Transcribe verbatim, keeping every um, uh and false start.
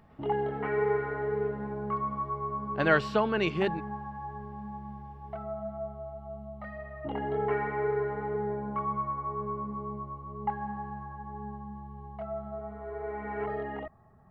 And there are so many hidden